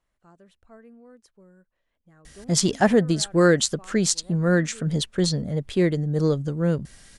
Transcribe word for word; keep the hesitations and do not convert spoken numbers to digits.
As he uttered these words, the priest emerged from his prison and appeared in the middle of the room.